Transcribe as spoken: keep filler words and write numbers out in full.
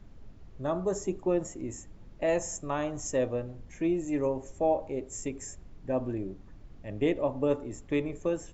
Number sequence is S nine seven three zero four eight six W and date of birth is twenty-first